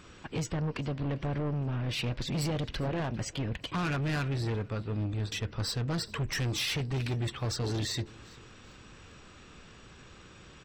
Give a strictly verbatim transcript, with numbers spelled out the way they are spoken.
ეს დამოკიდებულება რომ შეაფასოს იზიარებ თუ არა ამას გიორგი? არა, მე არ ვიზიარებ ბატონო შეფასებას, თუ ჩვენ შედეგების თვალსაზრისით